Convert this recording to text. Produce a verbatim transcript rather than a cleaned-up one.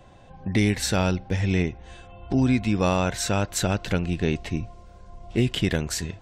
डेढ़ साल पहले पूरी दीवार साथ साथ रंगी गई थी, एक ही रंग से।